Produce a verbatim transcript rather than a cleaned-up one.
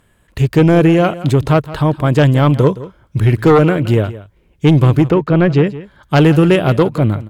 ᱴᱷᱤᱠᱟᱹᱱᱟ ᱨᱮᱭᱟᱜ ᱡᱚᱛᱷᱟᱛ ᱴᱷᱟᱶ ᱯᱟᱸᱡᱟ ᱧᱟᱢ ᱫᱚ ᱵᱷᱤᱲᱠᱟᱹᱣᱟᱱᱟᱜ ᱜᱮᱭᱟ ᱾ ᱤᱧ ᱵᱷᱟᱹᱵᱤᱛᱚᱜ ᱠᱟᱱᱟ ᱡᱮ ᱟᱞᱮ ᱫᱚᱞᱮ ᱟᱫᱚᱜ ᱠᱟᱱᱟ ᱾